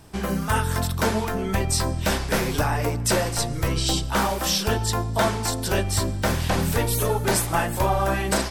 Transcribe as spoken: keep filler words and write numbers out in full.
Macht gut mit, begleitet mich auf Schritt und Tritt. Fips, du bist mein Freund.